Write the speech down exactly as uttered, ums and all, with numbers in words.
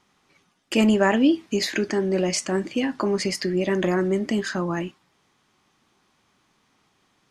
Ken y Barbie disfrutan de la estancia como si estuvieran realmente en Hawái.